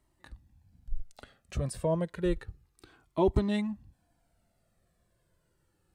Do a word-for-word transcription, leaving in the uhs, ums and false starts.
Transformer click, opening,